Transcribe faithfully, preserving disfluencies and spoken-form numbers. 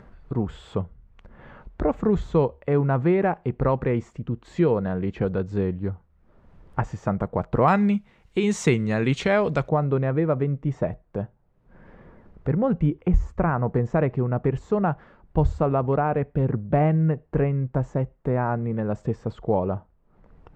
Russo. Prof Russo è una vera e propria istituzione al liceo d'Azeglio. Ha sessantaquattro anni e insegna al liceo da quando ne aveva ventisette. Per molti è strano pensare che una persona possa lavorare per ben trentasette anni nella stessa scuola.